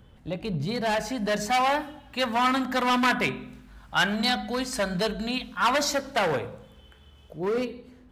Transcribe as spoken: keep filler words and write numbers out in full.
એટલે કે જે રાશિ દર્શાવવા કે વર્ણન કરવા માટે અન્ય કોઈ સંદર્ભની આવશ્યકતા હોય, કોઈ